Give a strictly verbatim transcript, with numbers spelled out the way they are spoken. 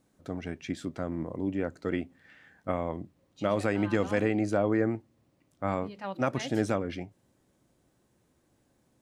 o tom, že či sú tam ľudia, ktorí uh, naozaj im ide o verejný záujem. Uh, na počte nezáleží.